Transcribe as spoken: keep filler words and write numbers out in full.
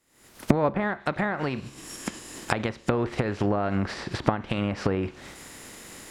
Well, apparent, apparently, I guess both his lungs spontaneously